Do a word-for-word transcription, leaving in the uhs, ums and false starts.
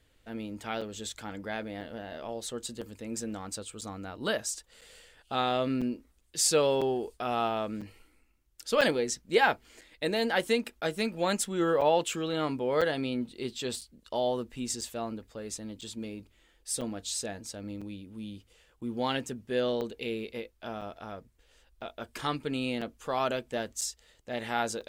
I mean, Tyler was just kind of grabbing at, at all sorts of different things, and nonsense was on that list. Um, so, um, so anyways, yeah. And then I think I think once we were all truly on board, I mean, it just all the pieces fell into place, and it just made so much sense. I mean, we we we wanted to build a a a, a, a company and a product that's that has a,